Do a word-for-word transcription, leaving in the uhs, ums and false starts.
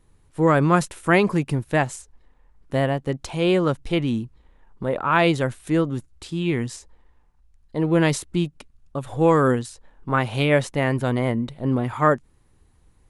For I must frankly confess that at the tale of pity my eyes are filled with tears, and when I speak of horrors my hair stands on end and my heart